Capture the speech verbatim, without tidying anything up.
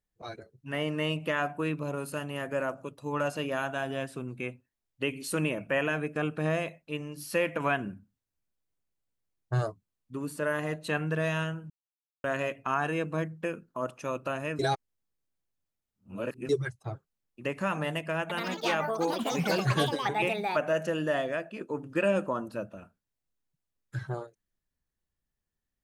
आ रहा हूँ। नहीं नहीं, क्या कोई भरोसा नहीं अगर आपको थोड़ा सा याद आ जाए सुन के। देख सुनिए, पहला विकल्प है इनसेट वन। हाँ। दूसरा है चंद्रयान। तीसरा है आर्यभट्ट। और चौथा है मेरा ये भट था। देखा, मैंने कहा था पता ना नहीं कि क्या आपको आपको विकल्प सुन के पता के चल जाए। पता चल जाएगा कि उपग्रह कौन सा था। हाँ।